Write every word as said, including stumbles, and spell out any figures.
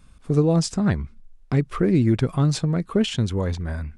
For the last time, I pray you to answer my questions, wise man.